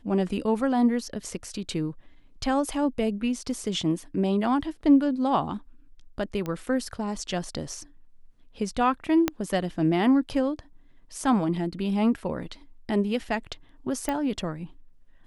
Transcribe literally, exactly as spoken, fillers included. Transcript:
one of the overlanders of sixty-two, tells how Begbie's decisions may not have been good law, but they were first-class justice. His doctrine was that if a man were killed, someone had to be hanged for it, and the effect was salutary.